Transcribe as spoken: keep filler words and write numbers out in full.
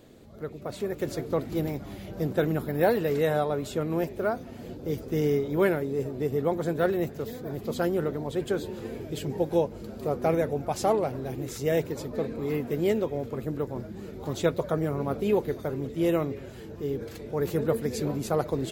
Preocupaciones que el sector tiene en términos generales, la idea es dar la visión nuestra. Este, y bueno, y de, desde el Banco Central en estos, en estos años lo que hemos hecho es, es un poco tratar de acompasar las, las necesidades que el sector pudiera ir teniendo, como por ejemplo con, con ciertos cambios normativos que permitieron, eh, por ejemplo, flexibilizar las condiciones